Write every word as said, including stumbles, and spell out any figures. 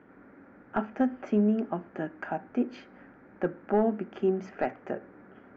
After thinning of the cartilage, the ball becomes flattened.